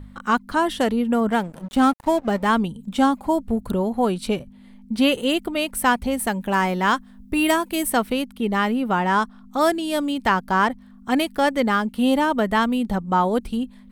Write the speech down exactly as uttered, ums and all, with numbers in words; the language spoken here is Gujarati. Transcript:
આખા શરીરનો રંગ ઝાંખો બદામી ઝાંખો ભૂખરો હોય છે, જે એકમેક સાથે સંકળાયેલા પીળા કે સફેદ કિનારીવાળા અનિયમિતાકાર અને કદના ઘેરા બદામી ધબ્બાઓથી